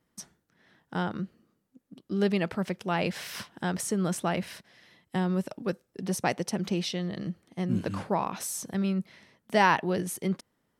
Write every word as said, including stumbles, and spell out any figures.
um, living a perfect life, um, sinless life, um, with, with, despite the temptation and, and mm-hmm. the cross. I mean, that was in,